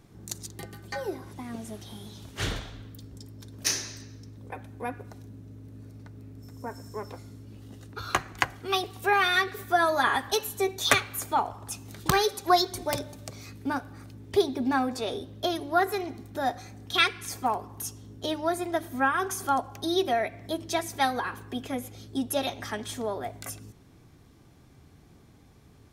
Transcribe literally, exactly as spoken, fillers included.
Phew, that was okay. Rubber, rubber. Rubber, rubber. My frog fell off. It's the cat's fault. Wait, wait, wait. Mo Pigmoji. It wasn't the cat's fault. It wasn't the frog's fault either. It just fell off because you didn't control it.